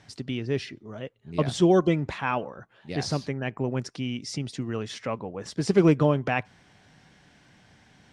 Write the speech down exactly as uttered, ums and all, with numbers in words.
to be his issue, right? Yeah. Absorbing power yes. is something that Glowinski seems to really struggle with, specifically going back